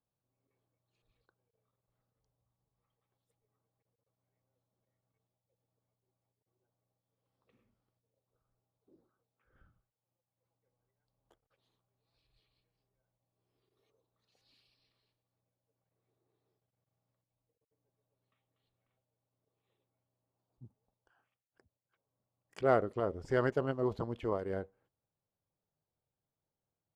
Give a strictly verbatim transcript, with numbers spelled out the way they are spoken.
Claro, claro. Sí, a mí también me gusta mucho variar.